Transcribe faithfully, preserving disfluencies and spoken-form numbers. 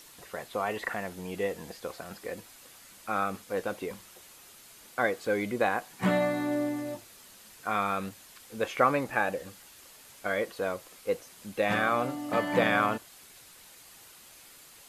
fret. So I just kind of mute it and it still sounds good. Um, but it's up to you. Alright, so you do that. Um, the strumming pattern. Alright, so it's down, up, down.